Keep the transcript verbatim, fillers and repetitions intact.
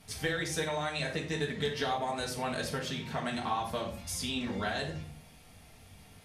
It's very sing-along-y. I think they did a good job on this one, especially coming off of Seeing Red.